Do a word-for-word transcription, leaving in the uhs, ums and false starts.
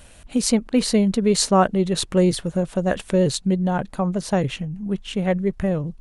He simply seemed to be slightly displeased with her for that first midnight conversation, which she had repelled.